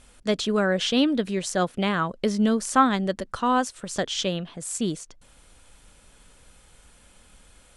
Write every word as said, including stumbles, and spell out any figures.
That you are ashamed of yourself now is no sign that the cause for such shame has ceased.